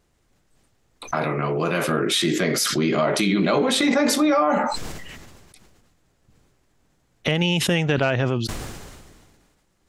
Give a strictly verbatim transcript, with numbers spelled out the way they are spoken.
I don't know, whatever she thinks we are. Do you know what she thinks we are? Anything that I have observed